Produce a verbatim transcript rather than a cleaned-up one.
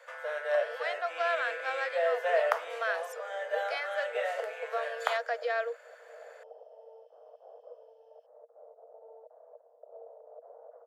Omuwendo gw'abantu abalina obulemu ku maaso gugenze gufa okuva mu myaka gya lukumi.